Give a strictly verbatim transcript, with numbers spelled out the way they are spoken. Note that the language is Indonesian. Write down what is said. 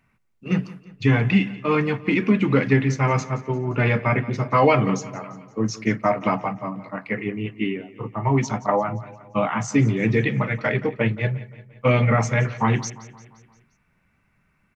Hmm, jadi eh, Nyepi itu juga jadi salah satu daya tarik wisatawan loh sekarang. Itu sekitar delapan tahun terakhir ini, iya, terutama wisatawan eh, asing ya. Jadi mereka itu pengen eh, ngerasain vibes